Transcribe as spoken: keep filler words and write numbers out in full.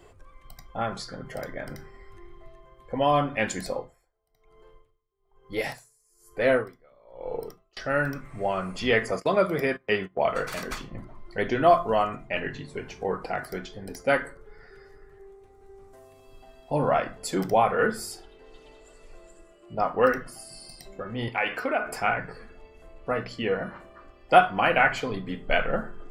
I'm just gonna try again. Come on, entry solve. Yes, there we go. Turn one G X as long as we hit a water energy. I do not run energy switch or attack switch in this deck. Alright, two waters. That works for me. I could attack right here. That might actually be better.